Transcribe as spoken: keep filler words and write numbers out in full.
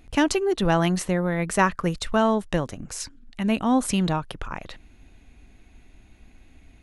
Counting the dwellings, there were exactly twelve buildings, and they all seemed occupied.